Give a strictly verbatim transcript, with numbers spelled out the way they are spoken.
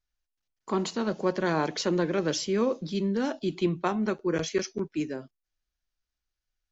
Consta de quatre arcs en degradació, llinda i timpà amb decoració esculpida.